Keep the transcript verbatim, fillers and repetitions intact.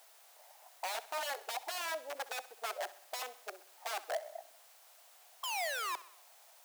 Uh, for the Howard University Expansion Program.